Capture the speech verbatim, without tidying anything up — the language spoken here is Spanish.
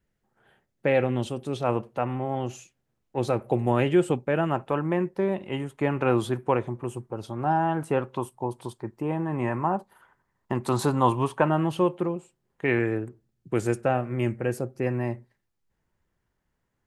pero nosotros adoptamos, o sea, como ellos operan actualmente, ellos quieren reducir, por ejemplo, su personal, ciertos costos que tienen y demás. Entonces nos buscan a nosotros, que pues esta, mi empresa tiene